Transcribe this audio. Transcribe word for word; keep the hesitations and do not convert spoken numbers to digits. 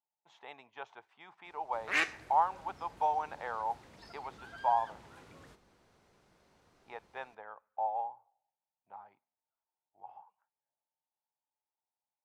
Standing just a few feet away, armed with a bow and arrow, it was his father. He had been there all night long.